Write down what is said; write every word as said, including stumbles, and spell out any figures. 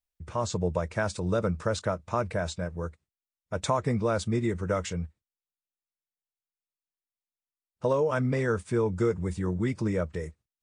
Possible by Cast eleven Prescott Podcast Network, a Talking Glass Media production. Hello, I'm Mayor Phil Good with your weekly update.